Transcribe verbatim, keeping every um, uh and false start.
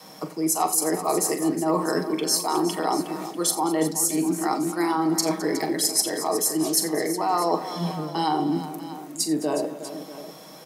a police officer who obviously didn't know her, who just found her on, responded seeing her on the ground, to her younger sister who obviously knows her very well, um, to the